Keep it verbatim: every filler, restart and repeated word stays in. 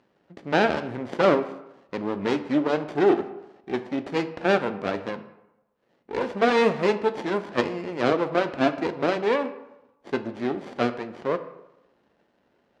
Man himself, and will make you one too, if ye take pardon by him. Is my handkerchief hanging out of my pocket, mynheer? Said the Jew, stopping short.